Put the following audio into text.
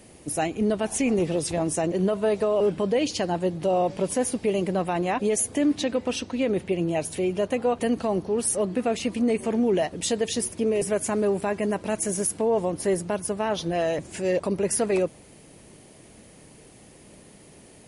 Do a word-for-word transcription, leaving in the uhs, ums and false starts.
Za innowacyjnych rozwiązań, nowego podejścia nawet do procesu pielęgnowania jest tym, czego poszukujemy w pielęgniarstwie i dlatego ten konkurs odbywał się w innej formule. Przede wszystkim zwracamy uwagę na pracę zespołową, co jest bardzo ważne w kompleksowej